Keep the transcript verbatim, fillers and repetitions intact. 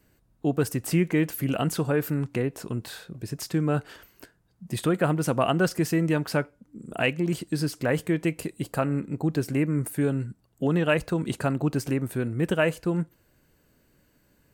oberste Ziel gilt, viel anzuhäufen, Geld und Besitztümer. Die Stoiker haben das aber anders gesehen. Die haben gesagt, eigentlich ist es gleichgültig, ich kann ein gutes Leben führen ohne Reichtum, ich kann ein gutes Leben führen mit Reichtum.